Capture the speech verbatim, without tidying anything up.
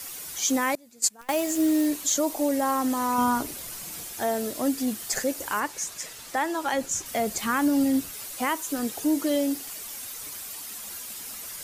Schneide des Weisen, Schokolama ähm, und die Trickaxt. Dann noch als äh, Tarnungen Herzen und Kugeln.